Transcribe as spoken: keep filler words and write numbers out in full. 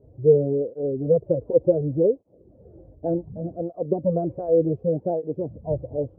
de, uh, de website voor het C I G. En, en, en op dat moment ga je dus, ga je dus als, als, als